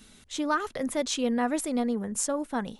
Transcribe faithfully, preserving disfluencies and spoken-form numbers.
She laughed and said she had never seen anyone so funny.